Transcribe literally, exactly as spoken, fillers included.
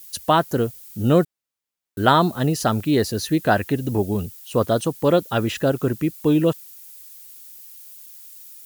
स्पात्र, नट, लांब आनी सामकी येसस्वी कारकीर्द भोगून, स्वताचो परत आविश्कार करपी पयलो